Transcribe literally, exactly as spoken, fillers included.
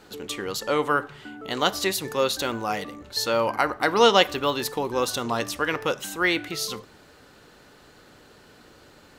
those materials over, and let's do some glowstone lighting. So I, I really like to build these cool glowstone lights. We're going to put three pieces of